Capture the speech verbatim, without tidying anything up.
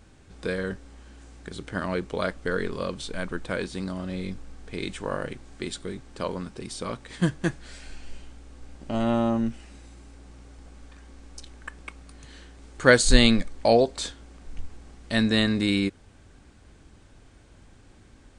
there, because apparently BlackBerry loves advertising on a page where I basically tell them that they suck. um, pressing Alt and then the